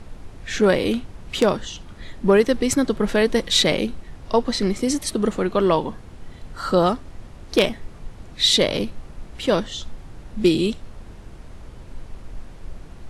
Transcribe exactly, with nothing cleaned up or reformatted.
Shui, ποιος. Μπορείτε επίσης να το προφέρετε shay, όπως συνηθίζεται στον προφορικό λόγο. Χ και shay, ποιος. B